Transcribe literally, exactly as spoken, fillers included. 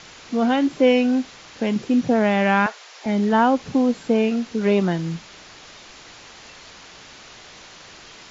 Mohan Singh, Quentin Pereira, and Lau Pu Seng Raymond.